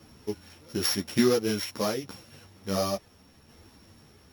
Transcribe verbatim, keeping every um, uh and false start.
to secure this fight. Uh,